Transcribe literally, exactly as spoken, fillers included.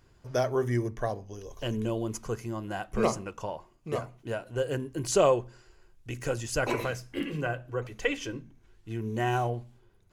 that review would probably look like. And no one's clicking on that person no. to call. No. Yeah. yeah. The, and, and so because you sacrifice that reputation, you now